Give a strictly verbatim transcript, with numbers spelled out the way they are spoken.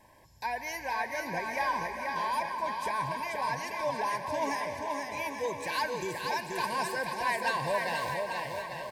अरे राजन भैया आपको चाहने वाले तो लाखों हैं, इन दो चार दुश्मन कहाँ से पैदा हो गए।